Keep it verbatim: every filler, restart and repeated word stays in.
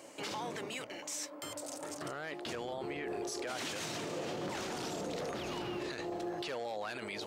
all the mutants. Alright, kill all mutants, gotcha. Kill all enemies.